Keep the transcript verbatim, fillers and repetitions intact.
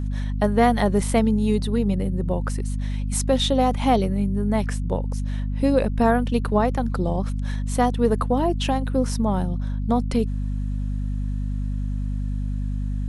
and then at the semi-nude women in the boxes, especially at Helen in the next box, who, apparently quite unclothed, sat with a quiet tranquil smile, not taking